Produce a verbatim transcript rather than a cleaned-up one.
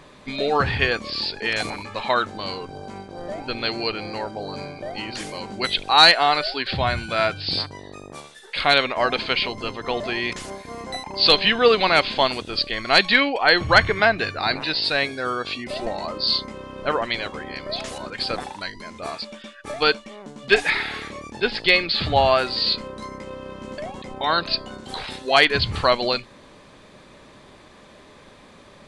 more hits in the hard mode than they would in normal and easy mode, which I honestly find that's kind of an artificial difficulty. So if you really want to have fun with this game, and I do, I recommend it. I'm just saying there are a few flaws. Every, I mean, every game is flawed, except Mega Man DOS. But th this game's flaws aren't quite as prevalent